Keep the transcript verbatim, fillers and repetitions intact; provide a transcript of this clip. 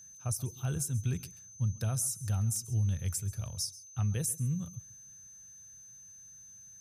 hast du alles im Blick und das ganz ohne Excel-Chaos. Am besten